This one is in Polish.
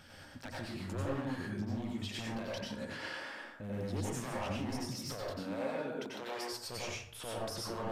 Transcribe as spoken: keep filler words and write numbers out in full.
takich wolnych dni świątecznych. Jest ważne, jest istotne, czy to jest coś, co psychologia